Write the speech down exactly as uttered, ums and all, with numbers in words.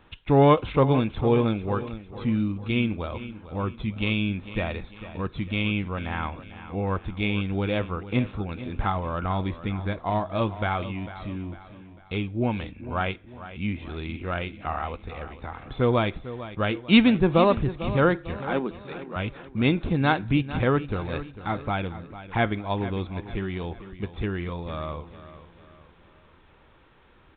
struggle and toil and work to gain wealth, or to gain status, or to gain renown, or to gain whatever influence and power, and all these things that are of value to a woman, right? Usually, right? Or I would say every time. So, like, right? Even develop his character, I would say, right? Men cannot be characterless outside of having all of those material, material, uh,